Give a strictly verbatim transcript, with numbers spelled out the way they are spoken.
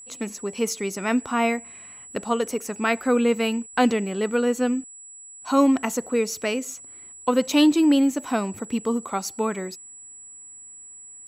with histories of empire, the politics of micro-living under neoliberalism, home as a queer space, or the changing meanings of home for people who cross borders.